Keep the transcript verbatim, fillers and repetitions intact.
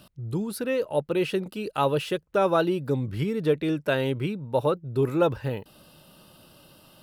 दूसरे ऑपरेशन की आवश्यकता वाली गंभीर जटिलताएँ भी बहुत दुर्लभ हैं।